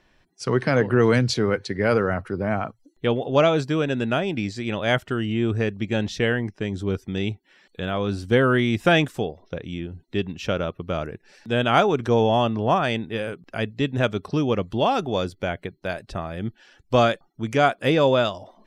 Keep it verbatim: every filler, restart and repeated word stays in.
So we kind of grew into it together after that. You know, what I was doing in the nineties, you know, after you had begun sharing things with me, and I was very thankful that you didn't shut up about it. Then I would go online. Uh, I didn't have a clue what a blog was back at that time, but we got A O L.